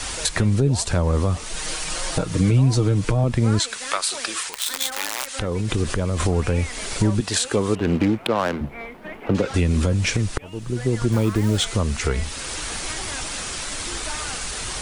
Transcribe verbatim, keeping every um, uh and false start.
is convinced, however, that the means of imparting this capacity for sustained tone to the pianoforte will be discovered in due time, and that the invention probably will be made in this country.